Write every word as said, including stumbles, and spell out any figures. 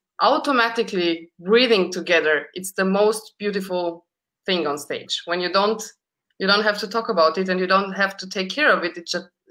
automatically breathing together, it's the most beautiful thing on stage. When you don't, you don't have to talk about it and you don't have to take care of it. It just,